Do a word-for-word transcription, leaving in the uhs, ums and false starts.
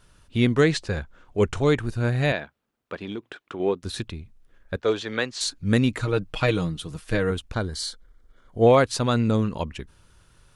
He embraced her, or toyed with her hair, but he looked toward the city, at those immense, many-colored pylons of the Pharaoh's palace, or at some unknown object.